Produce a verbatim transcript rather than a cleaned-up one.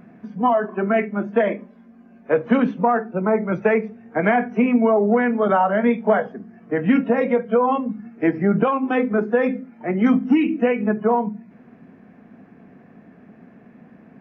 Smart to make mistakes. They're too smart to make mistakes, and that team will win without any question. If you take it to them, if you don't make mistakes, and you keep taking it to them,